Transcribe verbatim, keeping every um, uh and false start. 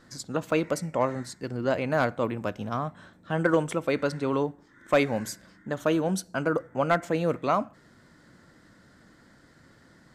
ரெசிஸ்டன்ஸில் five percent tolerance இருந்தது. என்ன அர்த்தம் அப்படின்னு பார்த்தீங்கன்னா ஹண்ட்ரட் ஓம்ஸில் ஃபைவ் பர்சன்ட் எவ்வளோ ஃபைவ் ஓம்ஸ். இந்த five ohms hundred one not ஃபைவும் இருக்கலாம்,